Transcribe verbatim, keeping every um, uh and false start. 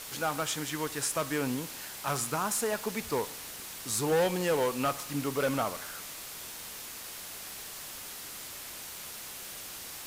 možná v našem životě stabilní a zdá se, jako by to zlo mělo nad tím dobrem navrch.